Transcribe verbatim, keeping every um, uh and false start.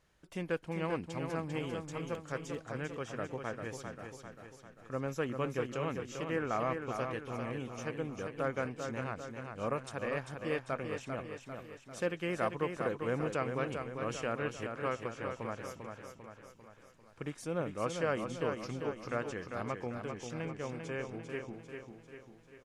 푸틴 대통령은 정상회의에 참석하지 않을 것이라고 발표했습니다. 그러면서 이번 결정은 시릴 라마포사 대통령이 최근 몇 달간 진행한 여러 차례의 합의에 따른 것이며 세르게이 라브로프 외무장관이 러시아를 대표할 것이라고 말했습니다. 브릭스는 러시아, 인도, 중국, 브라질, 남아공 등 신흥경제 오 개국